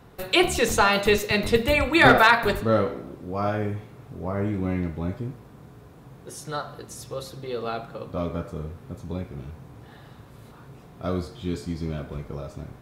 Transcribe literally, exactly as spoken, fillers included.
It's your scientist, and today we are bro, back with. Bro, why, why are you wearing a blanket? It's not. It's supposed to be a lab coat. Dog, that's a that's a blanket, man. I was just using that blanket last night.